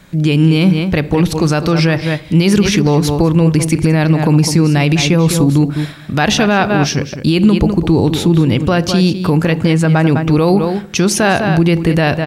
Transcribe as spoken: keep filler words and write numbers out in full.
denne pre Poľsko za to, že nezrušilo spornú disciplinárnu komisiu Najvyššieho súdu. Varšava už jednu pokutu od súdu neplatí, konkrétne za baňu Turów. Čo sa bude teda